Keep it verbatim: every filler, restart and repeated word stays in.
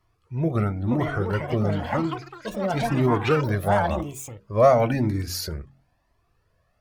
Mmugren-d Muḥend akked Mḥend i ten-yurǧan di beṛṛa, dɣa ɣlin deg-sen.